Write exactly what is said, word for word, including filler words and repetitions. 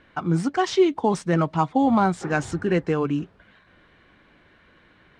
難しいコースでのパフォーマンスが優れており、